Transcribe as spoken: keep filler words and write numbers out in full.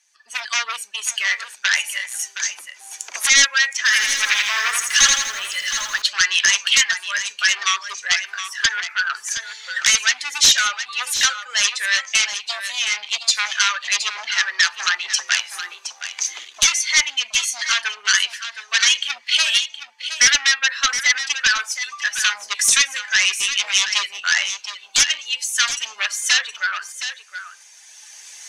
and always be scared of prices. There were times when I always calculated how much money I can afford to buy monthly breakfast, one hundred pounds. I went to the shop, used calculator, and in the end it turned out I didn't have enough money to buy food. Just having a decent adult life, when I can pay, I remember how seventy pounds sounded extremely crazy and I didn't buy it, even if something was thirty pounds.